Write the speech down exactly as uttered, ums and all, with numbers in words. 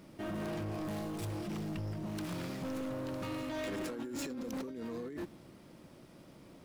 ¿Qué estaba yo diciendo, Antonio? ¿No lo vi?